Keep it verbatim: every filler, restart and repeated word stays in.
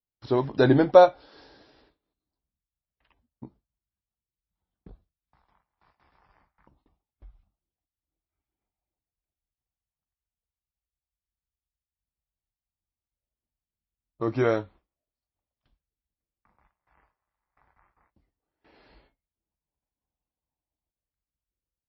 Vous n'allez même pas... Ok.